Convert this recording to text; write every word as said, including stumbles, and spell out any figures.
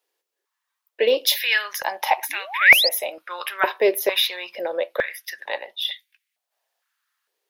Bleach fields and textile processing brought rapid socio-economic growth to the village.